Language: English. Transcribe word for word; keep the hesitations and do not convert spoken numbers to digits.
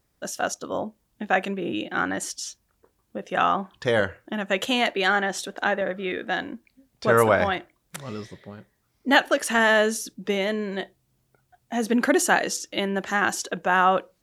this festival, if I can be honest with y'all. Tear. And if I can't be honest with either of you, then Tear what's away. the point? What is the point? Netflix has been has been criticized in the past about